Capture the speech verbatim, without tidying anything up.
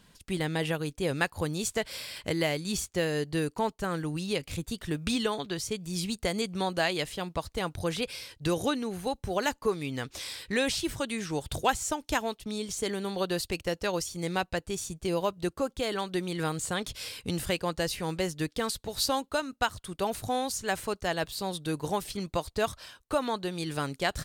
Puis la majorité macroniste, la liste de Quentin Louis critique le bilan de ses dix-huit années de mandat et affirme porter un projet de renouveau pour la commune. Le chiffre du jour, trois cent quarante mille, c'est le nombre de spectateurs au cinéma Pathé Cité Europe de Coquelles en deux mille vingt-cinq. Une fréquentation en baisse de quinze pour cent comme partout en France. La faute à l'absence de grands films porteurs comme en deux mille vingt-quatre.